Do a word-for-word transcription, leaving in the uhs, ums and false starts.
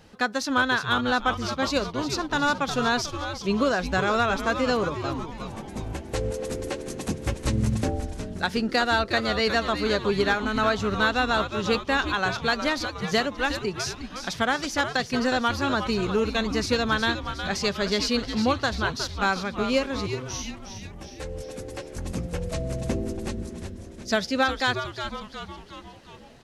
Cap de setmana amb la participació d'un centenar de persones vingudes d'arreu de l'Estat i d'Europa. La finca del Canyadell d'Altafulla acollirà una nova jornada del projecte a les platges Zero Plàstics. Es farà dissabte quinze de març al matí. L'organització demana que s'hi afegeixin moltes mans per recollir residus. S'arxiva el cas...